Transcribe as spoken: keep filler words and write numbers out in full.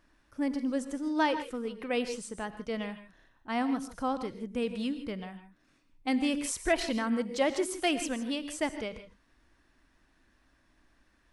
Clinton was delightfully gracious about the dinner. I almost called it the debut dinner. And the expression on the judge's face when he accepted.